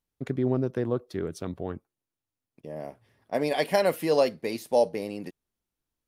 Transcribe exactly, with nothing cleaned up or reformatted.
it could be one that they look to at some point. Yeah. I mean, I kind of feel like baseball banning the